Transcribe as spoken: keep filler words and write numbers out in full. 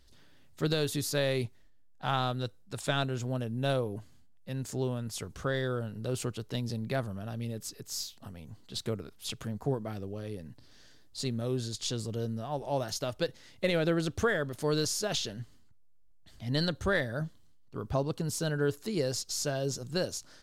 For those who say um, that the founders wanted no influence or prayer and those sorts of things in government, I mean, it's it's. I mean, just go to the Supreme Court, by the way, and see Moses chiseled in the, all all that stuff. But anyway, there was a prayer before this session, and in the prayer, the Republican Senator Theus says this: